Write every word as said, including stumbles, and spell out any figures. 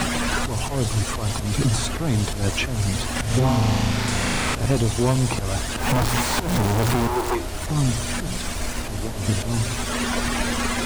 were horribly frightened and strained to their chains. The head of one killer must certainly have been within five feet of one of his life.